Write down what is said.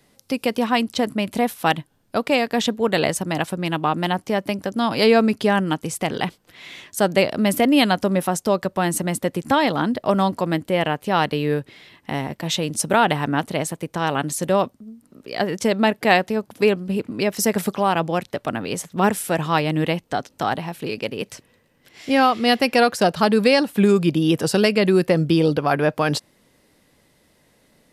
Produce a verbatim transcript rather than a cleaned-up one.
tycker att jag har inte känt mig träffad. Okej, okay, jag kanske borde läsa mera för mina barn, men att jag tänkte att no, jag gör mycket annat istället. Så det, men sen igen att om jag fast åker på en semester till Thailand och någon kommenterar att ja, det är ju eh, kanske inte så bra det här med att resa till Thailand, så då jag märker att jag, vill, jag försöker förklara bort det på något vis. Att varför har jag nu rätt att ta det här flyget dit? Ja, men jag tänker också att har du väl flugit dit och så lägger du ut en bild var du är på en